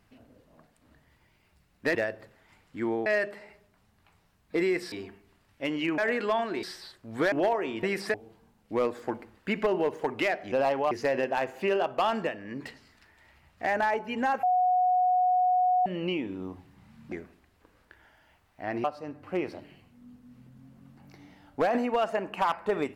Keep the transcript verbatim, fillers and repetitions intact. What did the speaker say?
That, that you said it is, and you very lonely, very worried. He said, well, for, people will forget you. That I was. He said that I feel abandoned, and I did not knew you. And he was in prison. When he was in captivity,